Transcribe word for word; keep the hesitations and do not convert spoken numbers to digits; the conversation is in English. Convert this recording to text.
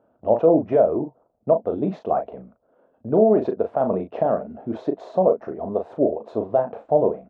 Not old Joe, not the least like him, nor is it the family Charon who sits solitary on the thwarts of that following.